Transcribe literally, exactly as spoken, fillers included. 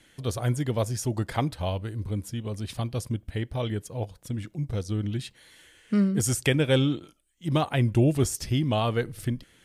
Das Einzige, was ich so gekannt habe im Prinzip, also ich fand das mit PayPal jetzt auch ziemlich unpersönlich. Hm. Es ist generell immer ein doofes Thema, finde